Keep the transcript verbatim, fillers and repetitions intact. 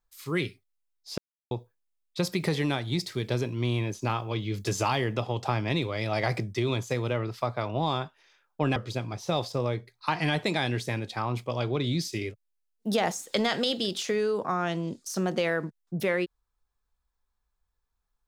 free. So just because you're not used to it doesn't mean it's not what you've desired the whole time anyway. Like I could do and say whatever the fuck I want or not present myself. So like, I, and I think I understand the challenge, but like, what do you see? Yes. And that may be true on some of their very